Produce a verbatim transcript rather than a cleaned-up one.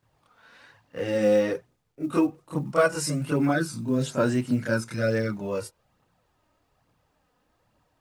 É, o que eu, que o prato assim, que eu mais gosto de fazer aqui em casa, que a galera gosta.